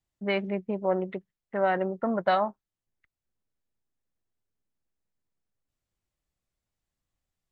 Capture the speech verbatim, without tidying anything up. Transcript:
देख रही थी पॉलिटिक्स के बारे में। तुम बताओ।